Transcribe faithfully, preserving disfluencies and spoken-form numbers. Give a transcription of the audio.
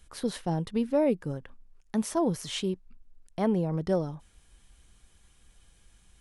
This was found to be very good, and so was the sheep and the armadillo.